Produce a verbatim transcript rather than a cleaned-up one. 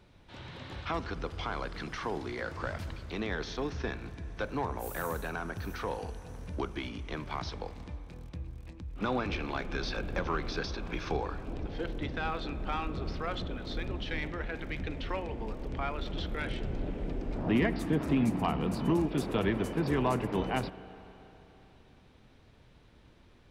How could the pilot control the aircraft in air so thin that normal aerodynamic control would be impossible? No engine like this had ever existed before. The fifty thousand pounds of thrust in a single chamber had to be controllable at the pilot's discretion. The X fifteen pilots flew to study the physiological aspects